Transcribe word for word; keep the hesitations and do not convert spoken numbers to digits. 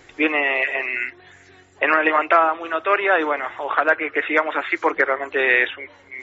viene en, en una levantada muy notoria y bueno, ojalá que, que sigamos así porque realmente es un